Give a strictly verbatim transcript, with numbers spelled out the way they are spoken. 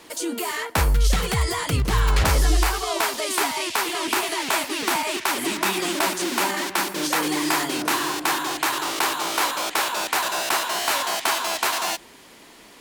What you got? Show me that lollipop. Is unbelievable what they say. You don't hear that every day. Is it really what you got? Show me that lollipop.